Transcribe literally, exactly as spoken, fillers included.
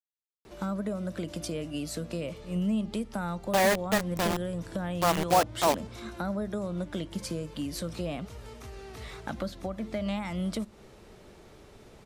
അവിടെ ഒന്ന് ക്ലിക്ക് ചെയ്യുക ഗീസ്. ഓക്കെ, എന്നിട്ട് താക്കോൽ പോവാൻ എന്നിട്ട് നിങ്ങൾക്ക് ഈ ഓപ്ഷൻ അവിടെ ഒന്ന് ക്ലിക്ക് ചെയ്യുക ഗീസ്. ഓക്കെ, അപ്പോൾ സ്പോട്ടിൽ തന്നെ അഞ്ച്